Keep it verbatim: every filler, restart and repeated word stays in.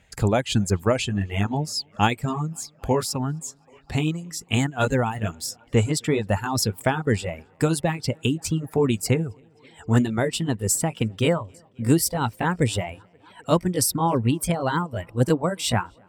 collections of Russian enamels, icons, porcelains, paintings, and other items. The history of the House of Fabergé goes back to eighteen forty-two, when the merchant of the Second Guild, Gustave Fabergé, opened a small retail outlet with a workshop